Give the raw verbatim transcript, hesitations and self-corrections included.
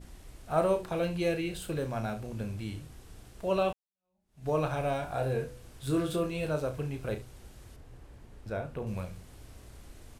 आरब फालांगियारि सुलेमाना बुंदों दि पलाफोराव बलहारा आरो जुर्जनि राजाफोरनिफ्राय जा दंमोन।